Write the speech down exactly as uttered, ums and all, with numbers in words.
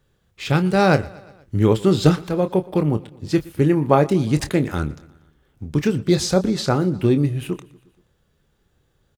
شاندار! مےٚ اوس نہٕ زانٛہہ توقع کوٚرمت ز فلم واتہ یتھ کٔنۍ اند۔ بہٕ چھس بے صبری سان دویمہ حصک